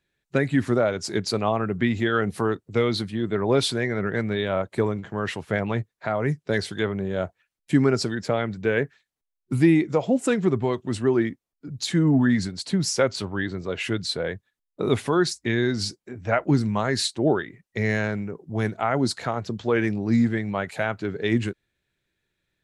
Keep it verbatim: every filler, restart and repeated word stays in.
Thank you for that. It's it's an honor to be here. And for those of you that are listening and that are in the uh, Killing Commercial family, howdy. Thanks for giving me a few minutes of your time today. The, the whole thing for the book was really two reasons, two sets of reasons, I should say. The first is that was my story. And when I was contemplating leaving my captive agent